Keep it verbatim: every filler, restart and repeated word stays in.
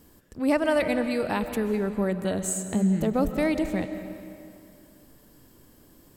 We have another interview after we record this, and they're both very different.